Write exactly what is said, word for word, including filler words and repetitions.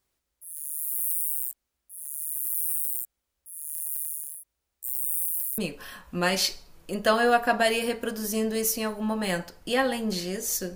Comigo. Mas então eu acabaria reproduzindo isso em algum momento. E além disso,